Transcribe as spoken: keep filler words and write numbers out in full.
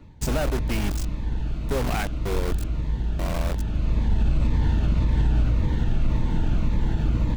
celebrities, film actors, uh,